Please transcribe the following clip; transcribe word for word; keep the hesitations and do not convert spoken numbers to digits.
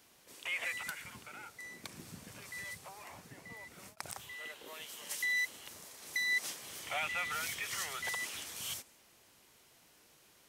Pass up, run this road.